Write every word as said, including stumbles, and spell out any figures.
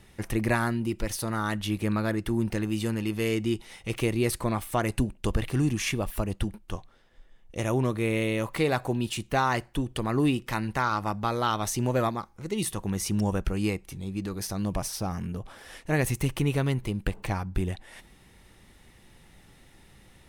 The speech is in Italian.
altri grandi personaggi che magari tu in televisione li vedi e che riescono a fare tutto, perché lui riusciva a fare tutto. Era uno che, ok, la comicità e tutto, ma lui cantava, ballava, si muoveva. Ma avete visto come si muove Proietti nei video che stanno passando? Ragazzi, tecnicamente impeccabile.